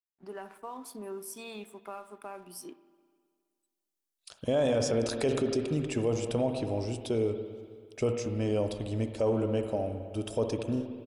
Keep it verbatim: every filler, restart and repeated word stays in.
de la force, mais aussi il faut pas, faut pas abuser. Et, euh, ça va être quelques techniques, tu vois, justement, qui vont juste. Euh, tu vois, tu mets entre guillemets K O le mec en deux trois techniques.